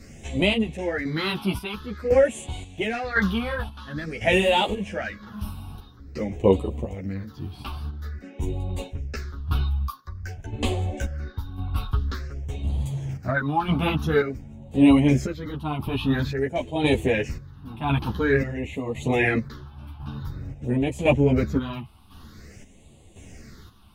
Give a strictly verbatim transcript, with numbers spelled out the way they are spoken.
mandatory Manatee safety course, get all our gear, and then we headed out with Triton. Don't poke or prod manatees. All right, morning day two. You know, we had such a good time fishing yesterday. We caught plenty of fish. We kind of completed our inshore slam. We're gonna mix it up a little bit today.